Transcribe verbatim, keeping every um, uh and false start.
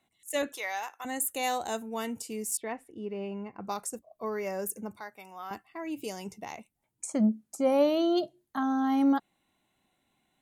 So, Kira, on a scale of one to stress eating a box of Oreos in the parking lot, how are you feeling today? Today, I'm